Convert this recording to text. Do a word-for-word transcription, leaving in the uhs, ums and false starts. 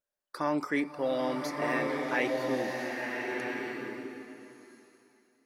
concrete poems, and haiku.